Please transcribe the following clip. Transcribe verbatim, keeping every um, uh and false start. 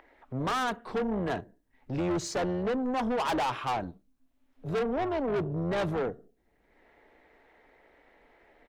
ما كنا ليسلمنه على حال. The woman would never